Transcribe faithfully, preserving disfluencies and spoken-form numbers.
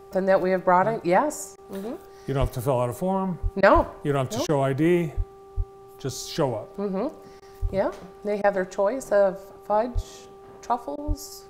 And that we have brought it, yes. Mm-hmm. You don't have to fill out a form. No. You don't have to nope. show I D. Just show up. Mm-hmm. Yeah, they have their choice of fudge, truffles,